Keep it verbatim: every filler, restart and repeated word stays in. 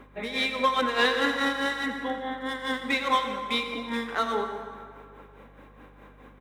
الذي ظننتم بربكم أرض